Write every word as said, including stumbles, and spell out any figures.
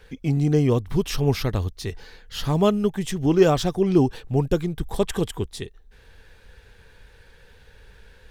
ইঞ্জিনে এই অদ্ভুত সমস্যাটা হচ্ছে। সামান্য কিছু বলে আশা করলেও মনটা কিন্তু খচখচ করছে।